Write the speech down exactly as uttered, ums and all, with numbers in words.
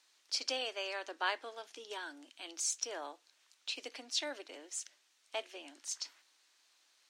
Today they are the Bible of the young and still, to the conservatives, advanced.